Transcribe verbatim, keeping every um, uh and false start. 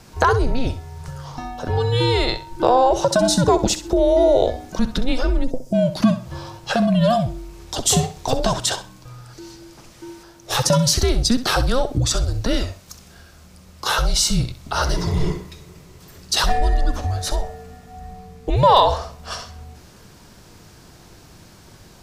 따님이 할머니 나 화장실 가고 싶어 그랬더니 할머니가 어 그래 할머니랑 같이 갔다 오자. 화장실에 이제 다녀오셨는데 강희씨 아내분이 장모님을 보면서 엄마